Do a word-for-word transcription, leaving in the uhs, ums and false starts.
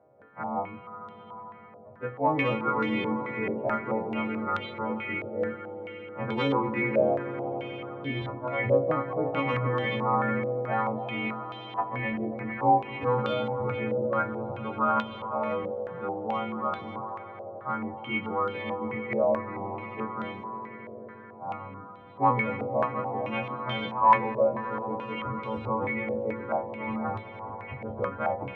Um, the formula that we use to calculate the numbers in our spreadsheet here, and the way that we do that is I go down, click on here in my balance sheet, and then do control tilde, which is the button to the left of the one button on your keyboard, and you can see all the different um, formulas that pop up here, and that's just kind of a toggle button, so if we push control tilde again and take it back to the mouse, just go back.